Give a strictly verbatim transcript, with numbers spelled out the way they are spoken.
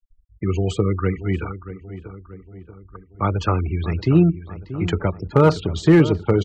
He was also a great reader. By the time he was eighteen, he took up the first of a series of posts